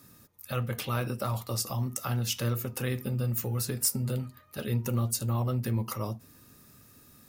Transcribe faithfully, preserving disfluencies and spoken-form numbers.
Er bekleidet auch das Amt eines stellvertretenden Vorsitzenden der Internationalen Demokraten.